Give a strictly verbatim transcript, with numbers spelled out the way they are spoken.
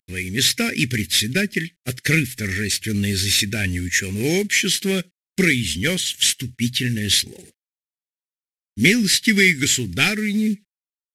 свои места, и председатель, открыв торжественное заседание ученого общества, произнес вступительное слово. «Милостивые государыни